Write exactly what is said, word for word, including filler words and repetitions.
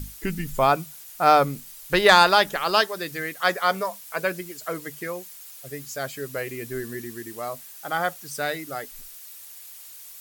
Could be fun. Um, but yeah, I like it. I like what they're doing. I, I'm not, I don't think it's overkill. I think Sasha and Bayley are doing really, really well. And I have to say, like,